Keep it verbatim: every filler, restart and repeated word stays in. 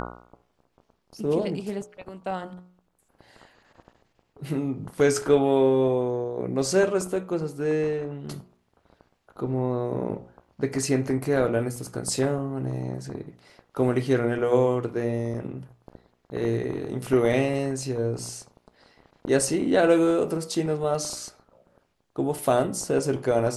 ¿Y qué, le- ¿Estuvo? y qué les preguntaban? Pues como, no sé, el resto de cosas de, como, de que sienten que hablan estas canciones, eh, cómo eligieron el orden, eh, influencias, y así, ya luego otros chinos más como fans se acercaban a